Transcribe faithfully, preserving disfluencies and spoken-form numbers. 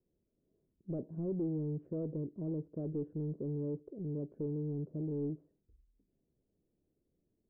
But how do you ensure that all establishments invest in their training and salaries?